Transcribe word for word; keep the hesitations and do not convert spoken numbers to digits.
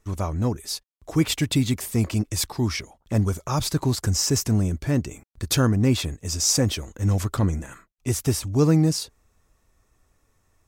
without notice. Quick strategic thinking is crucial, and with obstacles consistently impending, determination is essential in overcoming them. It's this willingness